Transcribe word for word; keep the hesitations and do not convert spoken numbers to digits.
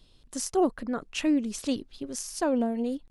The stork could not truly sleep, he was so lonely.